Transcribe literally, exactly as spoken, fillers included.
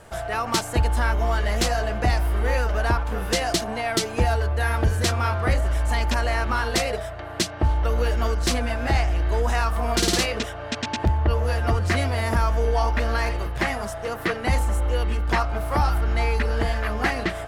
That was my second time going to hell and back for real, but I prevailed. Canary yellow diamonds in my bracelet, same color as my lady. Look with no Jimmy Mac, go half on the baby. Look with no Jimmy and have her walking like a penguin. Still finessing, still be popping fraud for Nagel and Wayne.